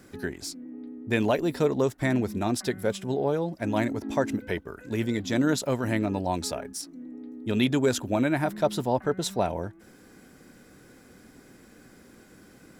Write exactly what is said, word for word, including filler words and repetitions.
degrees. Then lightly coat a loaf pan with nonstick vegetable oil and line it with parchment paper, leaving a generous overhang on the long sides. You'll need to whisk one and a half cups of all-purpose flour,